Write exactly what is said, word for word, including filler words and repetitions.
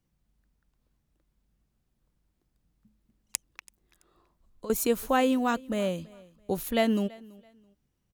ose fuayi wakpe oflenu